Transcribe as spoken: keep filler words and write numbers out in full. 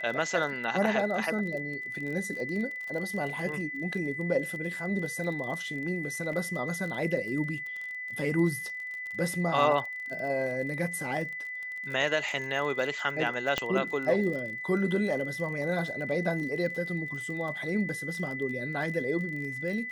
آه، مثلا وانا بقى احب انا احب اصلا يعني في الناس القديمه انا بسمع الحاجات مم. اللي ممكن يكون بقى الف بريخ عندي، بس انا ما اعرفش مين، بس انا بسمع مثلا عايده الايوبي، فيروز، بسمع اه آه نجاة ساعات. ميادة الحناوي، بليغ حمدي أي- عامل لها شغلها كل كله. ايوه كل دول اللي انا بسمعهم، يعني انا عشان انا بعيد عن الاريا بتاعت ام كلثوم وعبد الحليم، بس بسمع دول. يعني انا عايده الايوبي بالنسبه لي